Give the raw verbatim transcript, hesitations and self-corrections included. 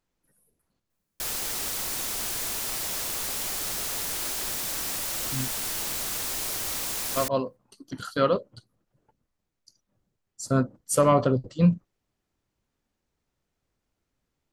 لا غلط. اديك اختيارات. سنة سبعة وتلاتين،